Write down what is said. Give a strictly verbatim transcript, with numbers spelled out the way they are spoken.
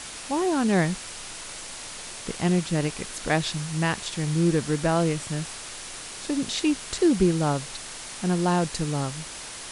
Why on earth? The energetic expression matched her mood of rebelliousness. Shouldn't she too be loved and allowed to love?